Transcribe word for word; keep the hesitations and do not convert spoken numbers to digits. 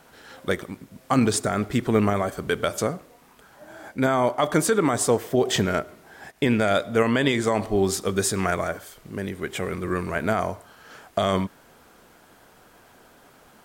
like understand people in my life a bit better. Now, I've considered myself fortunate in that there are many examples of this in my life, many of which are in the room right now. Um,